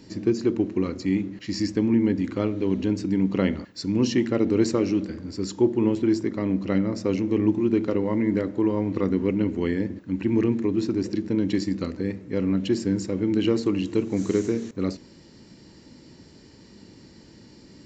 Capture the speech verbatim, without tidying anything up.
necesitățile populației și sistemului medical de urgență din Ucraina. Sunt mulți cei care doresc să ajute, însă scopul nostru este ca în Ucraina să ajungă lucruri de care oamenii de acolo au într-adevăr nevoie, în primul rând produse de strictă necesitate, iar în acest sens avem deja solicitări concrete de la